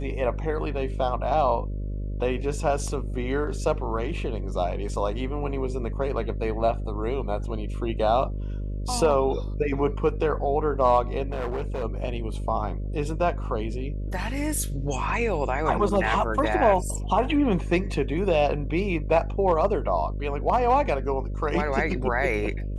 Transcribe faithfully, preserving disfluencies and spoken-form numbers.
and apparently they found out that he just has severe separation anxiety. So like even when he was in the crate, like if they left the room, that's when he'd freak out. Oh. So they would put their older dog in there with him, and he was fine. Isn't that crazy? That is wild. I would I was like, never how, first guess. of all, how did you even think to do that? And B, that poor other dog being like, why do I got to go in the crate? Why do I? Right.